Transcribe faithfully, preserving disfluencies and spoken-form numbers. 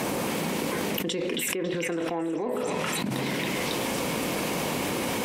which is given to us in the form of the book.